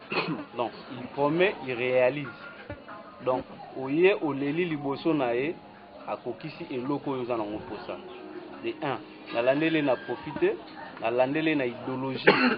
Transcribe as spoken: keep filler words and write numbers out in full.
Donc, il promet, il réalise. Donc, oye oleli liboso nae akokisi eloko yo zana ngoposa. De un, na landele na profiter, na landele na idéologie.